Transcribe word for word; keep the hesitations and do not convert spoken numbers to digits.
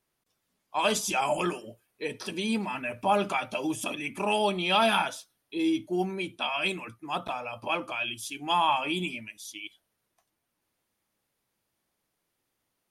Asjaolu, et viimane palgatõus oli krooniajas, ei kummita ainult madalapalgalisi maainimesi.